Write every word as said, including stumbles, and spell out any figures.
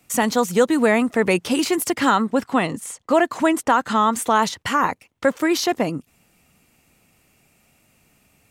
essentials you'll be wearing for vacations to come with Quince. Go to quince.com slash pack for free shipping.